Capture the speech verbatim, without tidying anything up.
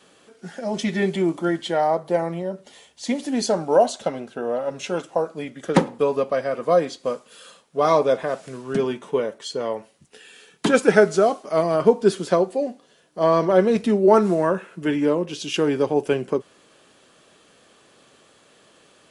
L G didn't do a great job down here. Seems to be some rust coming through. I'm sure it's partly because of the buildup I had of ice, but wow, that happened really quick. So just a heads up. I uh, hope this was helpful. Um, I may do one more video just to show you the whole thing put